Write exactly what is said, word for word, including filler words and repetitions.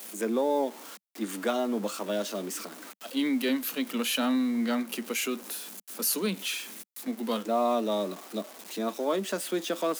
זה לא יפגע לנו בחוויה של המשחק. האם גיימפריק לא שם גם כי פשוט הסוויץ' מוגבל? לא, לא, לא, לא. כי אנחנו רואים שהסוויץ' יכול